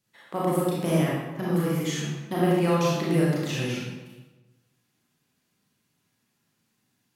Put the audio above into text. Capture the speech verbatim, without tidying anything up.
που από εδώ και πέρα θα με βοηθήσουν να βελτιώσω την ποιότητα της ζωής μου.